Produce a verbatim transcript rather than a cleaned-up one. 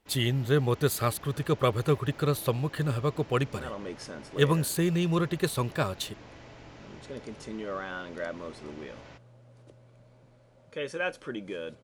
ଚୀନରେ ମୋତେ ସାଂସ୍କୃତିକ ପ୍ରଭେଦଗୁଡ଼ିକର ସମ୍ମୁଖୀନ ହେବାକୁ ପଡ଼ିପାରେ, That'll make sense ଏବଂ later. ସେ ନେଇ ମୋର ଟିକେ ଶଙ୍କା ଅଛି। I'm just gonna continue around and grab most of the wheel. Okay, so that's pretty good.